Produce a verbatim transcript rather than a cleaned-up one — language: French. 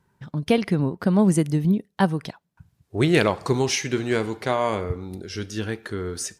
En quelques mots, comment vous êtes devenu avocat ? Oui, alors comment je suis devenu avocat ? euh, Je dirais que c'est